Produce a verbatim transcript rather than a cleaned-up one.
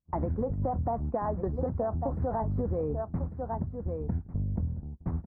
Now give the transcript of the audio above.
Avec l'expert Pascal de sept heures pour se rassurer. Pour se rassurer.